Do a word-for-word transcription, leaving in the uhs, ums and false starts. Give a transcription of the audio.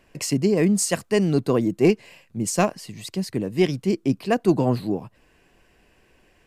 accéder à une certaine notoriété. Mais ça, c'est jusqu'à ce que la vérité éclate au grand jour.